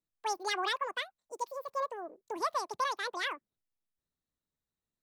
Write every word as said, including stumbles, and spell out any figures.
pues laboral como tal, y qué exigencias tiene tu, tu jefe, qué espera de cada empleado.